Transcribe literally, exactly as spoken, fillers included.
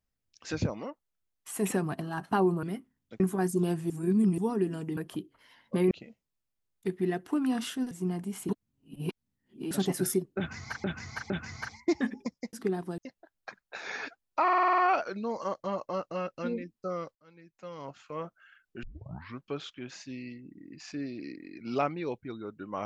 Sincèrement? Sincèrement, elle n'a pas remarqué. Une voisine est venue me voir le lendemain. Ok. Mais, Ok. et puis la première chose, la voisine a dit, c'est et sont associés. Parce que la voisine. Ah non, en, en, en, en, en étant, en étant enfant, je, je pense que c'est c'est la meilleure période de ma